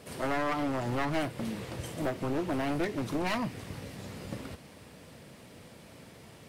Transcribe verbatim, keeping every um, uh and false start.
Lâu lâu ăn là ngon ha. Đợt mà nước mình ăn riết mình cũng ngán.